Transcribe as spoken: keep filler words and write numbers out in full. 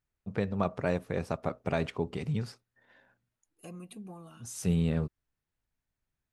Um pé numa praia foi essa pra- praia de Coqueirinhos. É muito bom lá. Sim, eu